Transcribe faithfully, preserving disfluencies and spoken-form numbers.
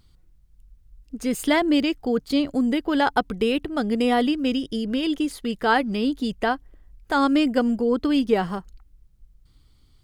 जिसलै मेरे कोचें उं'दे कोला अपडेट मंगने आह्‌ली मेरी ईमेल गी स्वीकार नेईं कीता तां में गमगोत होई गेआ हा।